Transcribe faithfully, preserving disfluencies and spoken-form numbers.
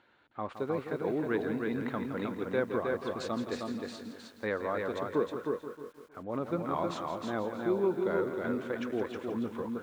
After they had all ridden in company with their brides for some distance, they arrived at a brook, and one of them asked, "Now, who will go and fetch water from the brook?"